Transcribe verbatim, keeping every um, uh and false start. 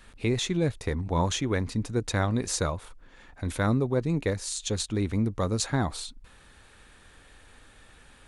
Here she left him while she went into the town itself and found the wedding guests just leaving the brother's house.